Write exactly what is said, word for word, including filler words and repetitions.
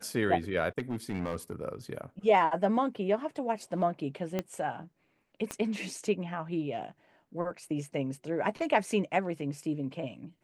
series. Yeah. yeah, I think we've seen most of those. Yeah. Yeah, the monkey. You'll have to watch the monkey because it's uh, it's interesting how he uh works these things through. I think I've seen everything Stephen King.